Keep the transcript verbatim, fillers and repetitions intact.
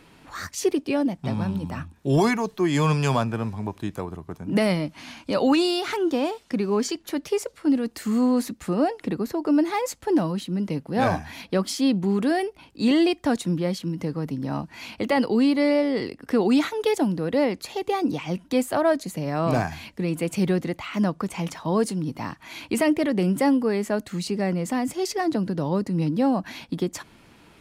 확실히 뛰어났다고 음. 합니다. 오이로 또 이온 음료 만드는 방법도 있다고 들었거든요. 네, 오이 한 개 그리고 식초 티스푼으로 두 스푼 그리고 소금은 한 스푼 넣으시면 되고요. 네. 역시 물은 일 리터 준비하시면 되거든요. 일단 오이를 그 오이 한 개 정도를 최대한 얇게 썰어주세요. 네. 그리고 이제 재료들을 다 넣고 잘 저어줍니다. 이 상태로 냉장고에서 두 시간에서 한 세 시간 정도 넣어두면요. 이게